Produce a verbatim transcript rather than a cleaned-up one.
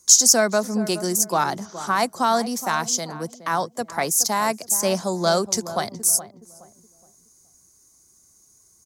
DeSorbo from Giggly Squad. High quality fashion without the price tag. Say hello to Quince.